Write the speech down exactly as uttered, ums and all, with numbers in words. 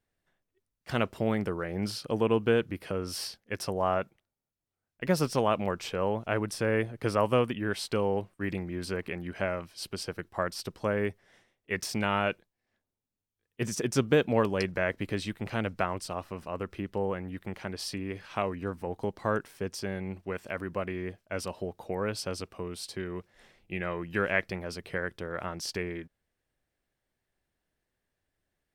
kind of pulling the reins a little bit because it's a lot, I guess it's a lot more chill, I would say, because although that you're still reading music and you have specific parts to play, it's not, it's it's a bit more laid back because you can kind of bounce off of other people and you can kind of see how your vocal part fits in with everybody as a whole chorus, as opposed to, you know, you're acting as a character on stage.